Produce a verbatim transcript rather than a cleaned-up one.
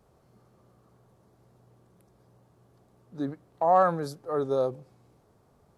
the arm is, or the